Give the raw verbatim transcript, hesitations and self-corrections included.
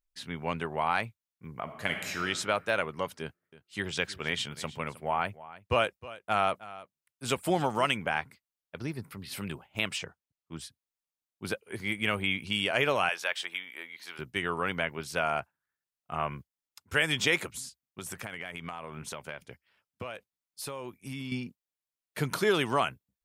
Makes me wonder why. I'm kind of curious about that. I would love to hear his explanation at some point of why. But uh, there's a former running back, I believe from he's from New Hampshire, who's was you know he he idolized actually he, he was a bigger running back was uh, um, Brandon Jacobs was the kind of guy he modeled himself after. But so he can clearly run.